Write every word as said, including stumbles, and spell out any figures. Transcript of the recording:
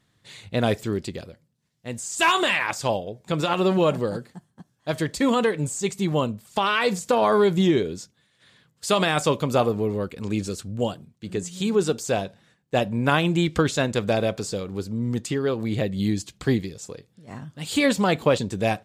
And I threw it together. And some asshole comes out of the woodwork after two hundred sixty-one five-star reviews. Some asshole comes out of the woodwork and leaves us one because he was upset that ninety percent of that episode was material we had used previously. Yeah. Now, here's my question to that